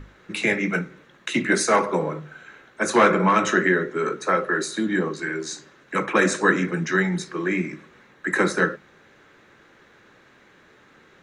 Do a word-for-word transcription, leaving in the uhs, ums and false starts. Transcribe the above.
You can't even keep yourself going. That's why the mantra here at the Tyler Perry Studios is a place where even dreams believe, because they're